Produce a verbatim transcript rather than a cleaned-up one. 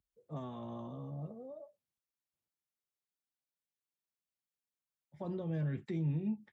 uh, fundamental thing